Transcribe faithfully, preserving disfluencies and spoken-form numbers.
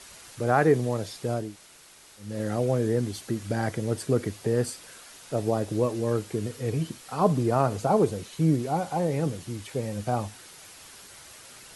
but I didn't want to study in there. I wanted him to speak back and let's look at this of like what worked. And, and he, I'll be honest, I was a huge, I, I am a huge fan of how